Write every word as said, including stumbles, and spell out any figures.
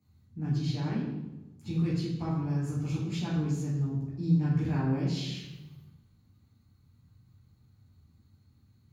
na dzisiaj. Dziękuję Ci, Pawle, za to, że usiadłeś ze mną i nagrałeś.